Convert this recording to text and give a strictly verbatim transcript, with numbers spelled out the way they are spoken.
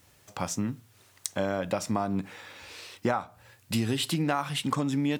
passen, äh, dass man ja die richtigen Nachrichten konsumiert,